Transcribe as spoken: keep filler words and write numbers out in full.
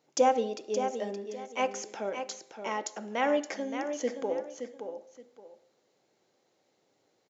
David is David an is expert, expert at American, American football. football.